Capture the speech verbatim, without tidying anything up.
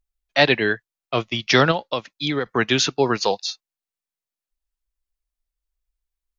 editor of the "Journal of Irreproducible Results".